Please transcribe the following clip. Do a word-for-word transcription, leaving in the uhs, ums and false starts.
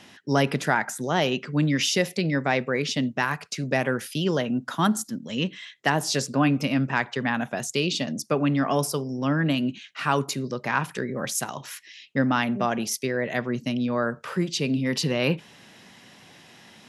like attracts like, when you're shifting your vibration back to better feeling constantly, that's just going to impact your manifestations. But when you're also learning how to look after yourself, your mind, body, spirit, everything you're preaching here today,